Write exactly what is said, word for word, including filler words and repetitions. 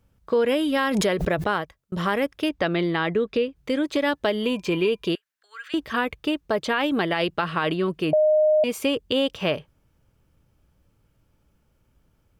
कोरैयार जलप्रपात भारत के तमिलनाडु के तिरुचिरापल्ली जिले के पूर्वी घाट के पचाईमलाई पहाड़ियों के में से एक है।